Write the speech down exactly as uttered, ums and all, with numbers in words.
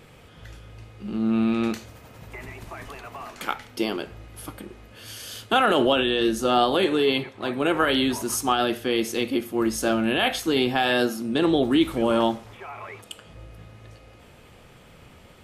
Mm. God damn it. Fucking... I don't know what it is. Uh, lately, like, whenever I use the smiley face A K forty-seven, it actually has minimal recoil.